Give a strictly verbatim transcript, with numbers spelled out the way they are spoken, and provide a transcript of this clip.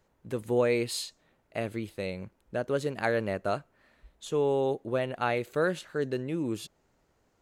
the voice, everything. That was in Araneta. So when I first heard the news,